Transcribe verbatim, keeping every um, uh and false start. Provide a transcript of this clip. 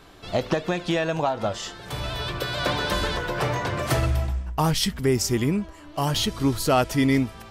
Etli ekmek yiyelim kardeş. Aşık Veysel'in Aşık Ruhsati'nin